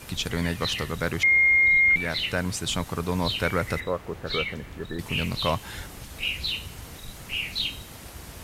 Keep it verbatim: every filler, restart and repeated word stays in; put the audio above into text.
kicserélni egy vastagabb erős. Ugye természetesen akkor a donor területet, tarkó területen is vékonyodnak a